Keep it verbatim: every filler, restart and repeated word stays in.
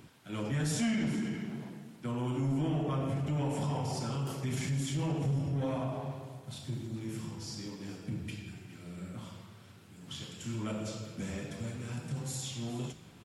Alors bien sûr, dans le nouveau, on parle plutôt en France, hein, des fusions, pourquoi? Parce que nous, les Français, on est un peu pinailleurs, on cherche toujours la petite bête, ouais, mais attention,